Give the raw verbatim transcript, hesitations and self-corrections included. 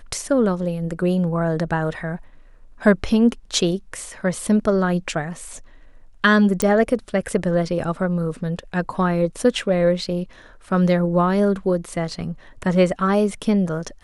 so lovely in the green world about her. Her pink cheeks, her simple light dress, and the delicate flexibility of her movement acquired such rarity from their wild wood setting that his eyes kindled